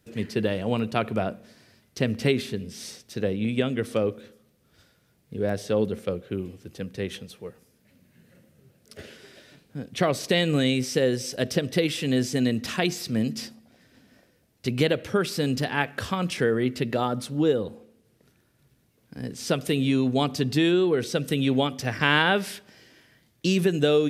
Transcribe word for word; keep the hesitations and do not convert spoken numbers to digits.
Me today. I want to talk about temptations today. You younger folk, you ask the older folk who the temptations were. Charles Stanley says, a temptation is an enticement to get a person to act contrary to God's will. It's something you want to do or something you want to have, even though